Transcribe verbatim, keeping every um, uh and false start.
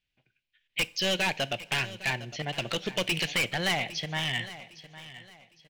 เท็กเจอร์ก็อาจจะแบบต่างกันใช่ไหมแต่มันก็คือโปรตีนเกษตรนั่นแหละใช่ไหม